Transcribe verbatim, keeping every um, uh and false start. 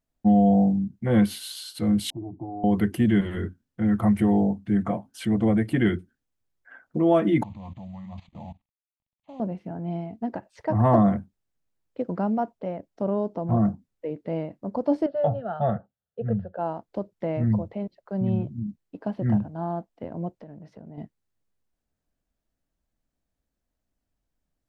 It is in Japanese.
もうね、し仕事できる、えー環境っていうか、仕事ができる。それはいいことだと思いますよ。そうですよね。なんか資格とかはい。結構頑張って取ろうと思っはい。ていて、まあ今年中あ、にははい。いくつうん。か取って、こううん。転職うん。に活かせうん。うん。たらなって思ってるんですよね。